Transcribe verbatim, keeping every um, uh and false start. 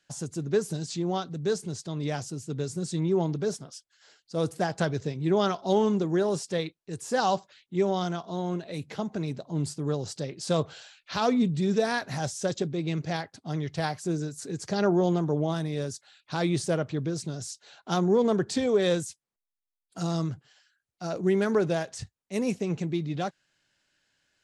assets of the business. You want the business to own the assets of the business, and you own the business. So it's that type of thing. You don't want to own the real estate itself. You want to own a company that owns the real estate. So how you do that has such a big impact on your taxes. It's, it's kind of rule number one is how you set up your business. Um, rule number two is um, uh, remember that anything can be deducted.